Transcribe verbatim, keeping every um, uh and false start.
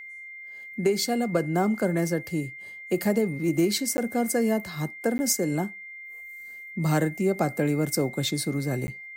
देशाला बदनाम करण्यासाठी एखाद्या विदेशी सरकारचा यात हात तर नसेल ना? भारतीय पातळीवर चौकशी सुरू झाली.